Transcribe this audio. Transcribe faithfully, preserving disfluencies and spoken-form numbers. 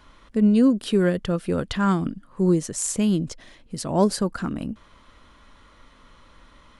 The new curate of your town, who is a saint, is also coming.